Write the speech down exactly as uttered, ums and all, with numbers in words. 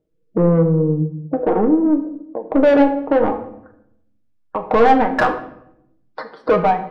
うん。だからあんまり、これだったら、怒らないかも。時と場合。